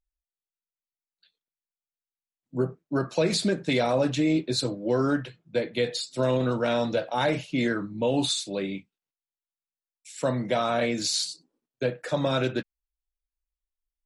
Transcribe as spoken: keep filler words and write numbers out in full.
Re- replacement theology is a word that gets thrown around that I hear mostly from guys that come out of the